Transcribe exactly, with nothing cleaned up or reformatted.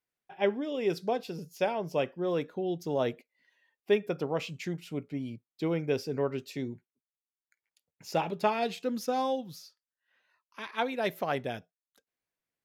I really, as much as it sounds like really cool to like think that the Russian troops would be doing this in order to sabotage themselves. I, I mean, I find that